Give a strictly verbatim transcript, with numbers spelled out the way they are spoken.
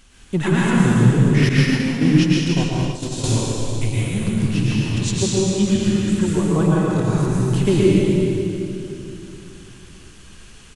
In half an hour, she talked slow, and she slowly eagerly for what might come out of the cave.